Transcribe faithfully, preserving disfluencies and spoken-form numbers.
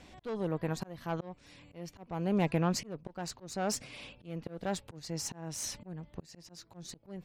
todo lo que nos ha dejado esta pandemia, que no han sido pocas cosas, y entre otras pues esas, bueno, pues esas consecuencias